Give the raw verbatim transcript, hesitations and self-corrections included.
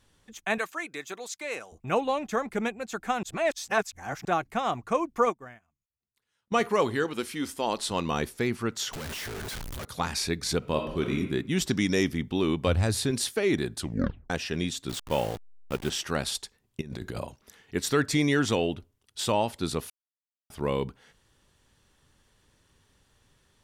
and a free digital scale. No long-term commitments or contracts. That's Smash dot com. Code program. Mike Rowe here with a few thoughts on my favorite sweatshirt. A classic zip-up hoodie that used to be navy blue but has since faded to what fashionistas call a distressed indigo. It's thirteen years old, soft as a bathrobe,